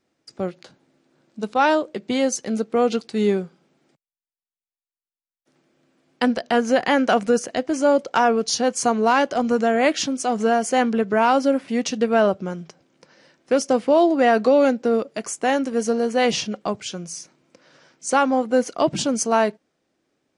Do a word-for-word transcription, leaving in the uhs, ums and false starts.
Export. The file appears in the project view. And at the end of this episode, I would shed some light on the directions of the assembly browser future development. First of all, we are going to extend visualization options. Some of these options, like